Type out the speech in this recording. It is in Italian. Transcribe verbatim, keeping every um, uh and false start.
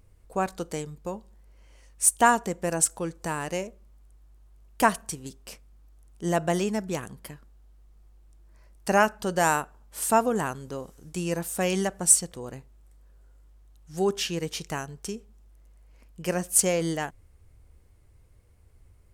Quarto tempo. State per ascoltare Cattivic, la balena bianca, tratto da Favolando di Raffaella Passiatore. Voci recitanti: Graziella